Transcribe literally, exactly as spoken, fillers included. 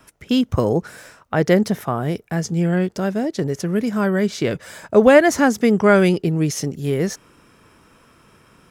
people identify as neurodivergent. It's a really high ratio. Awareness has been growing in recent years.